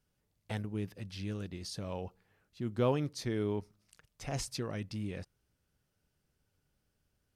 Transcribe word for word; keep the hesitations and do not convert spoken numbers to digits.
and with agility. So you're going to test your ideas.